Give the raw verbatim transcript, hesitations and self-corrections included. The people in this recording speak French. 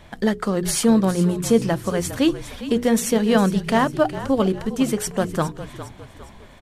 La corruption dans les métiers de la foresterie est un sérieux handicap pour les petits exploitants.